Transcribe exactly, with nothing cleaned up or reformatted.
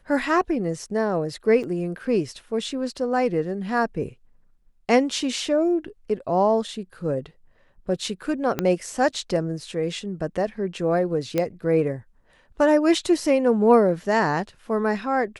Her happiness now was greatly increased, for she was delighted and happy, and she showed it all she could. But she could not make such demonstration but that her joy was yet greater. But I wish to say no more of that, for my heart